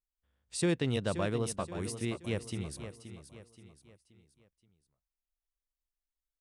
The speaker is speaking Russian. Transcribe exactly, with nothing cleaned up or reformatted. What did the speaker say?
Все это не добавило спокойствия и оптимизма.